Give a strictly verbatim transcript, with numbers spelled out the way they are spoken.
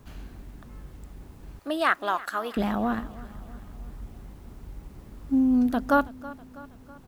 ไม่อยากหลอกเขาอีกแล้วอ่ะอืมแต่ก็